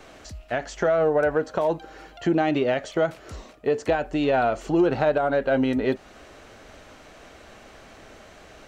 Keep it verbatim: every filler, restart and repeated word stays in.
Extra or whatever it's called, two ninety Extra. It's got the uh, fluid head on it. I mean, it